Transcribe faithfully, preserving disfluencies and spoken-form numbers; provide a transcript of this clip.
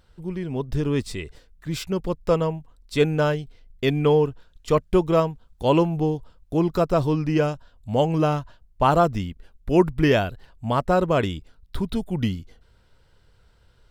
গুলির মধ্যে রয়েছে কৃষ্ণপত্তনম, চেন্নাই, এন্নোর, চট্টগ্রাম, কলম্বো, কলকাতা হলদিয়া, মংলা, পারাদ্বীপ, পোর্ট ব্লেয়ার, মাতারবাড়ি, থুথুকুডি।